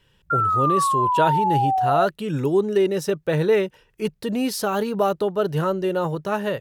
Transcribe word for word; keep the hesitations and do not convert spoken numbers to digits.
उन्होंने सोचा ही नहीं था कि लोन लेने से पहले इतनी सारी बातों पर ध्यान देना होता है।